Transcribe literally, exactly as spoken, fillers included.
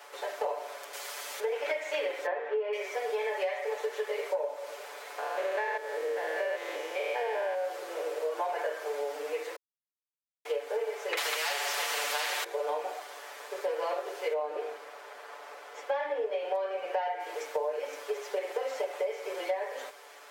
Exacto. Μερικοί ταξίδευσαν ή έζησαν για ένα διάστημα στο εξωτερικό. Ονόματα που και αυτό είναι της Ελευθεριάδης της Αμερικάνης του Οικονόμου του Θεοδόρου του Τσιρόνη. Σπάνιοι είναι οι μόνιμοι κάτοικοι της πόλης και στις περιπτώσεις αυτές η δουλειά τους